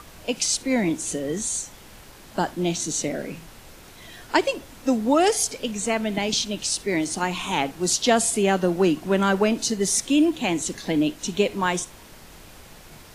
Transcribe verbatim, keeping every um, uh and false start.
experiences, but necessary. I think the worst examination experience I had was just the other week when I went to the skin cancer clinic to get my